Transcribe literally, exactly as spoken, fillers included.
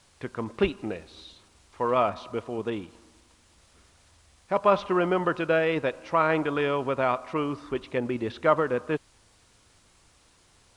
to completeness for us before Thee. Help us to remember today that trying to live without truth which can be discovered at this